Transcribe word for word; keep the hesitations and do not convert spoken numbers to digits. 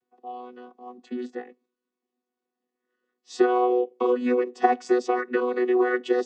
on, uh, on Tuesday. So O U and Texas aren't going anywhere just